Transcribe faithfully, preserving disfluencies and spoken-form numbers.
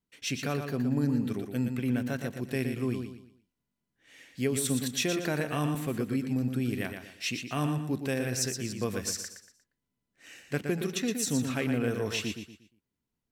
și calcă mândru în plinătatea puterii Lui. Eu sunt Cel care am făgăduit mântuirea și am putere să izbăvesc. Dar pentru ce îți sunt hainele roșii?